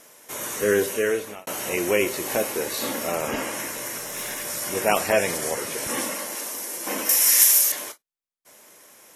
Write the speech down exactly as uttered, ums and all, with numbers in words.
There is there is not a way to cut this um, without having a water jet.